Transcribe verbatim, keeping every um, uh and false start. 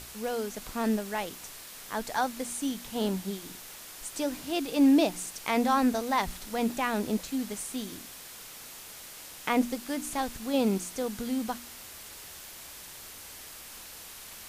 rose upon the right, out of the sea came he, still hid in mist, and on the left went down into the sea. And the good south wind still blew by